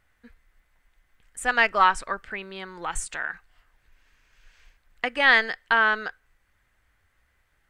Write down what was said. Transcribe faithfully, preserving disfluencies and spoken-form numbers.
semi-gloss or premium luster. Again, um,